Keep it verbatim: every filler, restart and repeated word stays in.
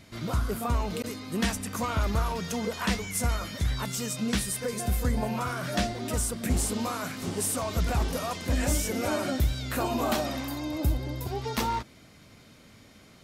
If I don't get it, then that's the crime. I don't do the idle time. I just need some space to free my mind, get some peace of mind. It's all about the upper echelon. Come on.